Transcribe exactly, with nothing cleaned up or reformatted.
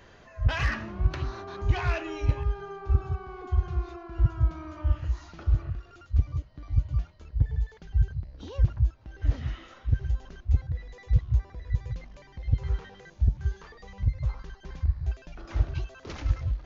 Got him!